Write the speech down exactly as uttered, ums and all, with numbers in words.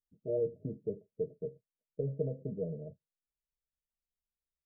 four two six six six. Thanks so much for joining us.